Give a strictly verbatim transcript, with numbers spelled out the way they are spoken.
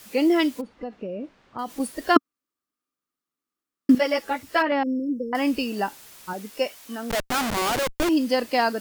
Second hand ಪುಸ್ತಕಕ್ಕೆ ಆ ಪುಸ್ತಕ ಬೆಲೆ ಕಟ್ತಾರೆ ಅನ್ನೋ ಗ್ಯಾರಂಟಿ ಇಲ್ಲ. ಅದಕ್ಕೆ ನಂಗೆಲ್ಲ ಮಾರೋದೇ ಹಿಂಜರಿಕೆ ಆಗುತ್ತೆ.